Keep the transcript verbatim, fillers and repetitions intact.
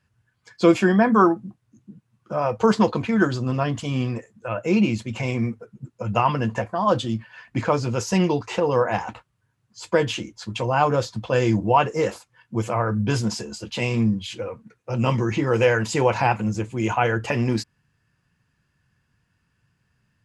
So if you remember, uh, personal computers in the nineteen eighties became a dominant technology because of a single killer app, spreadsheets, which allowed us to play what if with our businesses, to change uh, a number here or there and see what happens if we hire ten new